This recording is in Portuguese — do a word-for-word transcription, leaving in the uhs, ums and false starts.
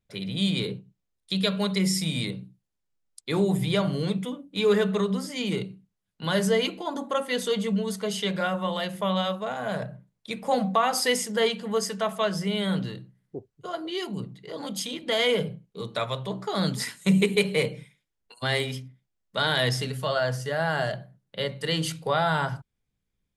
bateria, o que que acontecia? Eu ouvia muito e eu reproduzia. Mas aí, quando o professor de música chegava lá e falava: ah, que compasso é esse daí que você está fazendo? Meu amigo, eu não tinha ideia. Eu estava tocando. Mas, ah, se ele falasse: ah, é três quartos.